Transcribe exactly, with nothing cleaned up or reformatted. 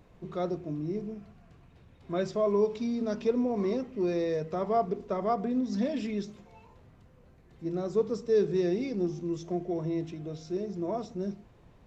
educada comigo, mas falou que naquele momento estava é, tava abrindo os registros. E nas outras T V aí, nos, nos concorrentes de vocês, nossos, né?